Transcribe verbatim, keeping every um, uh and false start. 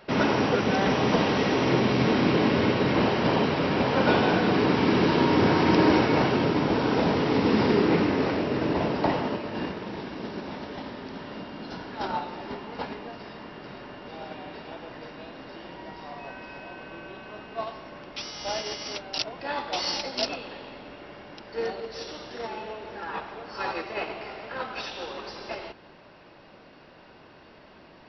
Harderwijk, Amersfoort en